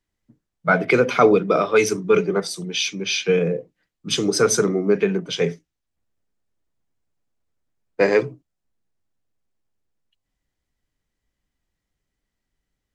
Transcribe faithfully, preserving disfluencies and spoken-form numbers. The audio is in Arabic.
بعد كده تحول بقى هايزنبرج نفسه، مش مش آه، مش المسلسل الممل اللي انت شايفه. فاهم؟